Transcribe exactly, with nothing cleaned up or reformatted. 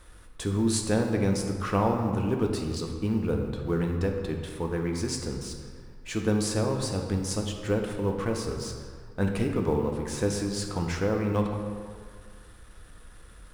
To who stand against the crown the liberties of England were indebted for their existence, should themselves have been such dreadful oppressors, and capable of excesses contrary not